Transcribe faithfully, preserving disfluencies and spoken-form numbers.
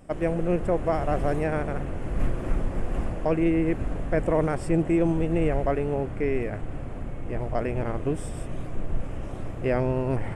Tapi yang benar coba rasanya oli Petronas Sintium ini yang paling oke ya, yang paling halus, yang